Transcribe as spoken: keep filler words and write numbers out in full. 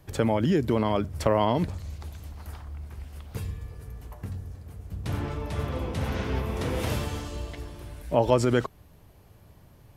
احتمالی دونالد ترامپ آغاز به